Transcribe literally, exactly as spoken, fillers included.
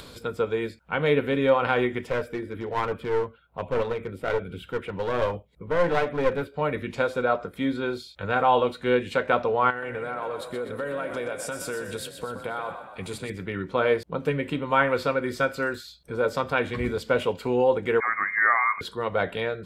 Of these. I made a video on how you could test these if you wanted to. I'll put a link inside of the description below. But very likely at this point, if you tested out the fuses and that all looks good, you checked out the wiring and that all looks good, and very likely that sensor just burnt out. It just needs to be replaced. One thing to keep in mind with some of these sensors is that sometimes you need a special tool to get it to screw them back in.